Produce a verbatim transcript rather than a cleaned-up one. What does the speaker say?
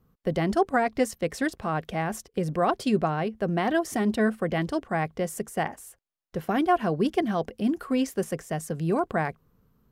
The Dental Practice Fixers podcast is brought to you by the Maddow Center for Dental Practice Success. To find out how we can help increase the success of your practice,